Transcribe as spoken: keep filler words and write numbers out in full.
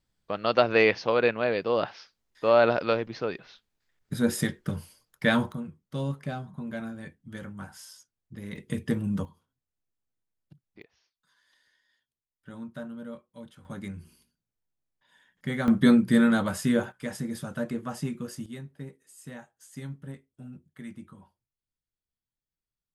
con notas de sobre nueve todas, todos los episodios. Eso es cierto. Quedamos con, todos quedamos con ganas de ver más de este mundo. Yes. Pregunta número ocho, Joaquín. ¿Qué campeón tiene una pasiva que hace que su ataque básico siguiente sea siempre un crítico?